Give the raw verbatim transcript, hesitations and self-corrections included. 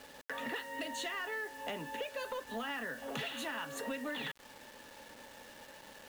Cut the chatter and pick up a platter. Good job, Squidward.